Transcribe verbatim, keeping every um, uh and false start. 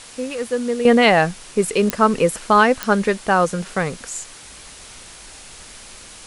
He is a millionaire. His income is five hundred thousand francs.